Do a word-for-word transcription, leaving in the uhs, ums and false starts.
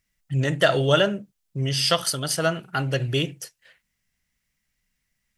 ان انت اولا مش شخص مثلا عندك بيت